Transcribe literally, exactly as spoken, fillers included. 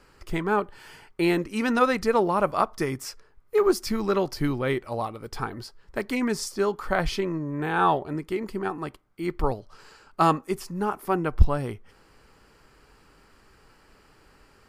came out. And even though they did a lot of updates, it was too little too late a lot of the times. That game is still crashing now, and the game came out in like April. Um, it's not fun to play.